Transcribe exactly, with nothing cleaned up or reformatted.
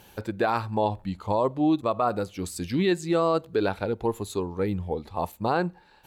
ده ماه بیکار بود و بعد از جستجوی زیاد بالاخره پروفسور رینهولد هافمن